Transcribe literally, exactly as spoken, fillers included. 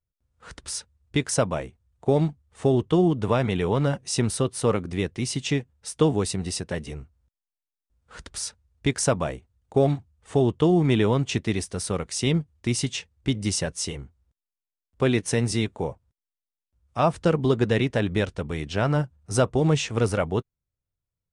хтпс, Pixabay, ком, Фоутоу два миллиона семьсот сорок две тысячи сто восемьдесят один. хтпс, Pixabay, ком, Фоутоу миллион четыреста сорок семь тысяч пятьдесят семь. По лицензии ко. Автор благодарит Альберта Баиджана за помощь в разработке